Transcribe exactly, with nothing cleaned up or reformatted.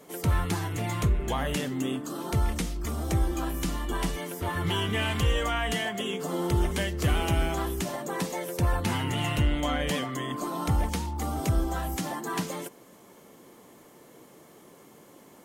Why am me? Minya me, why am me? Mecha. Why am me?